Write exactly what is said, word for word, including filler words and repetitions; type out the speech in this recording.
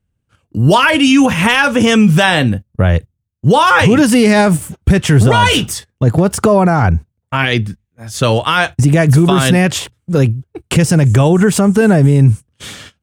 Why do you have him then? Right. Why? Who does he have pictures right. of? Right. Like, what's going on? I, so I. Has he got goober fine. snatch, like, kissing a goat or something? I mean.